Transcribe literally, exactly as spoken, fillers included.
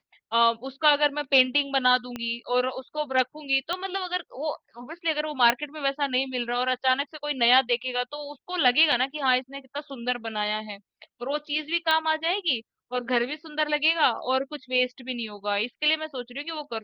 अ, उसका अगर मैं पेंटिंग बना दूंगी और उसको रखूंगी, तो मतलब अगर वो ऑब्वियसली अगर वो मार्केट में वैसा नहीं मिल रहा और अचानक से कोई नया देखेगा तो उसको लगेगा ना कि हाँ इसने कितना सुंदर बनाया है, और वो चीज भी काम आ जाएगी और घर भी सुंदर लगेगा और कुछ वेस्ट भी नहीं होगा। इसके लिए मैं सोच रही हूँ कि वो कर